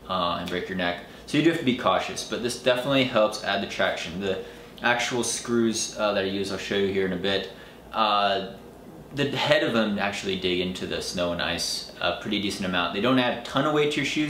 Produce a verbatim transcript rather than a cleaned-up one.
uh, and break your neck. So you do have to be cautious, but this definitely helps add the traction. The actual screws uh, that I use, I'll show you here in a bit. Uh, the head of them actually dig into the snow and ice a pretty decent amount. They don't add a ton of weight to your shoes.